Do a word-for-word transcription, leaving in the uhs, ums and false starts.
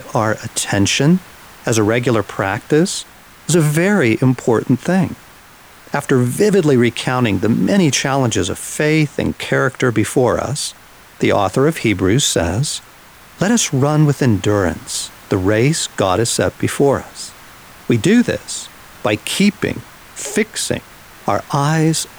our attention as a regular practice is a very important thing. After vividly recounting the many challenges of faith and character before us, the author of Hebrews says, "Let us run with endurance the race God has set before us." We do this by keeping, fixing our eyes